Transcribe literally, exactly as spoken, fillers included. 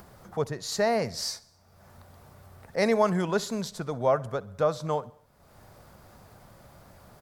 what it says. Anyone who listens to the word but does not